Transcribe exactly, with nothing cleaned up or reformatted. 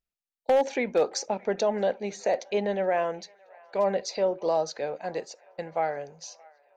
All three books are predominantly set in and around Garnet Hill, Glasgow and its environs.